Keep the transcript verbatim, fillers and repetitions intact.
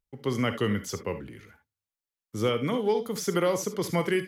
познакомиться поближе. Заодно Волков собирался посмотреть